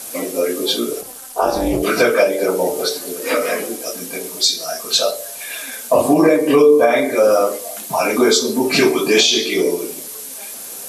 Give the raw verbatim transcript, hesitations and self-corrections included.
गरेको छु। आज यो पृथक कार्यक्रममा उपस्थित हुनु अत्यन्तै खुसी लागेको छ। फुड एन्ड क्लोथ ब्याङ्क भनेको यसको मुख्य उद्देश्य के हो भने